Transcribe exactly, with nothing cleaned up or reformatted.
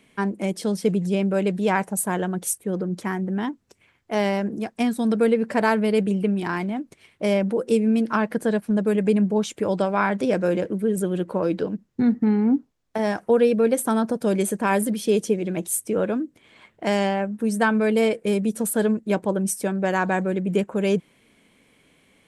Ben e, çalışabileceğim böyle bir yer tasarlamak istiyordum kendime. Ee, ya en sonunda böyle bir karar verebildim yani. Ee, bu evimin arka tarafında böyle benim boş bir oda vardı ya böyle ıvır zıvırı koydum. Hı hı. Ee, orayı böyle sanat atölyesi tarzı bir şeye çevirmek istiyorum. Ee, bu yüzden böyle e, bir tasarım yapalım istiyorum beraber böyle bir dekore